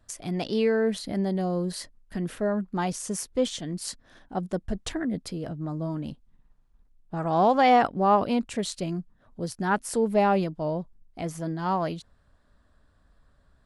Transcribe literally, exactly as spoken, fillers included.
and the ears and the nose confirmed my suspicions of the paternity of Maloney. But all that, while interesting, was not so valuable as the knowledge